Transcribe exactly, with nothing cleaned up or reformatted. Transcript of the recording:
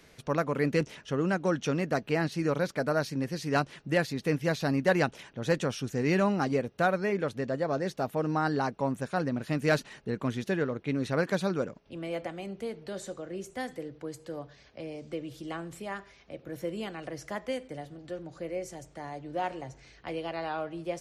por la corriente sobre una colchoneta que han sido rescatadas sin necesidad de asistencia sanitaria. Los hechos sucedieron ayer tarde y los detallaba de esta forma la concejal de emergencias del consistorio lorquino, Isabel Casalduero. Inmediatamente, dos socorristas del puesto eh, de vigilancia eh, procedían al rescate de las dos mujeres hasta ayudarlas a llegar a la orilla